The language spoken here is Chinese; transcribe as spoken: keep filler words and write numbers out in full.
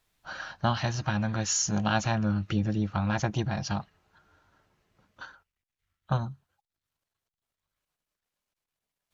然后还是把那个屎拉在了别的地方，拉在地板上。嗯。